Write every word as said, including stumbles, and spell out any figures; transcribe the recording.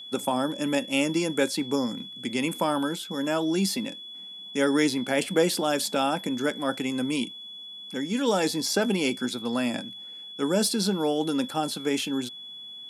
the farm and met Andy and Betsy Boone, beginning farmers who are now leasing it. They are raising pasture-based livestock and direct marketing the meat. They're utilizing seventy acres of the land. The rest is enrolled in the conservation reserve.